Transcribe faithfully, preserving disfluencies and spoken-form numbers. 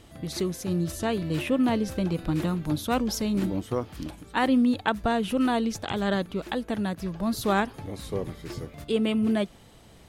Monsieur Ousseini Issa, il est journaliste indépendant. Bonsoir Ousseini. Bonsoir. Arimi Abba, journaliste à la radio alternative. Bonsoir. Bonsoir, Monsieur. Et Memouna